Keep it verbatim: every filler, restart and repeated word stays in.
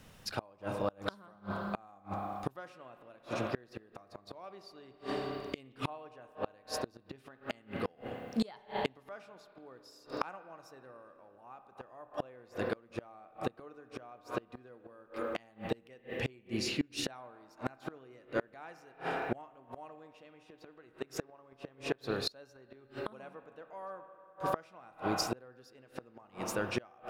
college athletics uh-huh. from um, professional athletics, which I'm curious to hear your thoughts on. So obviously, in college athletics, there's a different end goal. Yeah. In professional sports, I don't want to say there are a lot, but there are players that go to job, that go to their jobs, they do their work, and they get paid these huge salaries, and that's really it. There are guys that want to want to win championships. Everybody thinks they want to win championships or says they do, whatever. But there are professional athletes that are just in it for the money. It's their job.